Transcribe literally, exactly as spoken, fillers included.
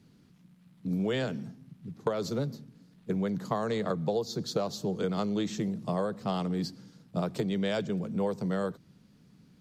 When the President and when Carney are both successful in unleashing our economies, uh, can you imagine what North America